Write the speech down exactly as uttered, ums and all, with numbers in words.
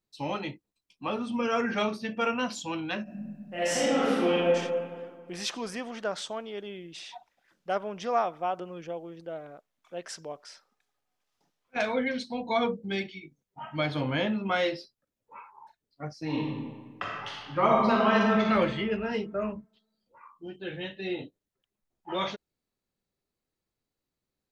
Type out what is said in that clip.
Sony, mas os melhores jogos sempre eram na Sony, né? É, sempre foi, né? Os exclusivos da Sony, eles davam de lavada nos jogos da, da Xbox. É, hoje eles concorrem meio que mais ou menos, mas assim, jogos é mais nostalgia, né? Então, muita gente gosta